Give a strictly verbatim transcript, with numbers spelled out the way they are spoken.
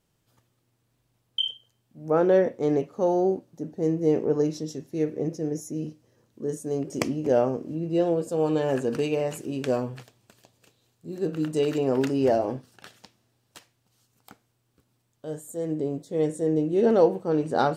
Runner in a codependent relationship, fear of intimacy, listening to ego. You dealing with someone that has a big ass ego. You could be dating a Leo. Ascending, transcending. You're going to overcome these obstacles.